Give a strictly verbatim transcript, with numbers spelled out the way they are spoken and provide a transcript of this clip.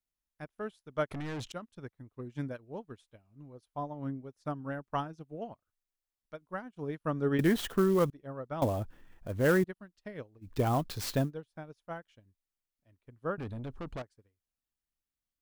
At first, the Buccaneers jumped to the conclusion that Wolverstone was following with some rare prize of war. But gradually, from the reduced crew of the Arabella, a very different tale leaked out to stem their satisfaction and convert it into perplexity.